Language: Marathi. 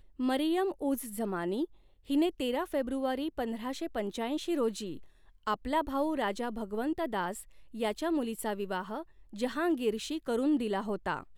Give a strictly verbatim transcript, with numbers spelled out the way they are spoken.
मरियम उझ झमानी हिने तेरा फेब्रुवारी पंधराशे पंचाऐंशी रोजी आपला भाऊ राजा भगवंत दास याच्या मुलीचा विवाह जहाँगीरशी करून दिला होता.